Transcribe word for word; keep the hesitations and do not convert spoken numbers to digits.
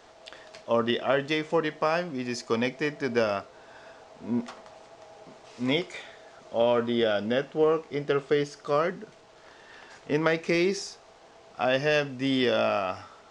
or the R J forty-five, which is connected to the N I C or the uh, network interface card. In my case, I have the uh,